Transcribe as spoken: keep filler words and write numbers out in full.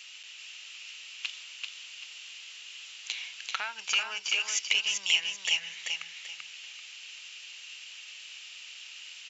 Как делать эксперименты?